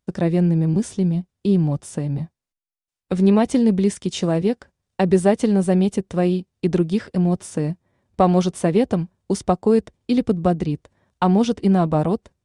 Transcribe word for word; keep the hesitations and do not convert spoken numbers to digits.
сокровенными мыслями и эмоциями. Внимательный близкий человек обязательно заметит твои и других эмоции, поможет советом, успокоит или подбодрит, а может и наоборот,